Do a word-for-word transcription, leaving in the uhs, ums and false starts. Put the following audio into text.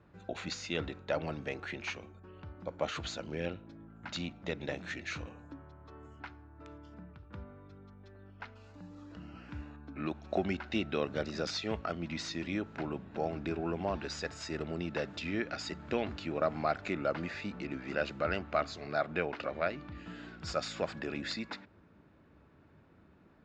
officiel de Tangwan Ben Crenshaw, Papa Choup Samuel, dit Ted Dan Crenshaw. Le comité d'organisation a mis du sérieux pour le bon déroulement de cette cérémonie d'adieu à cet homme qui aura marqué la M I F I et le village Balin par son ardeur au travail, sa soif de réussite